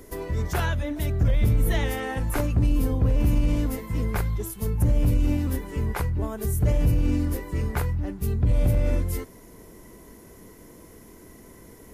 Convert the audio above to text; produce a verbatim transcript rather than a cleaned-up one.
You're driving me crazy. Take me away with you, just one day with you. Wanna stay with you and be near to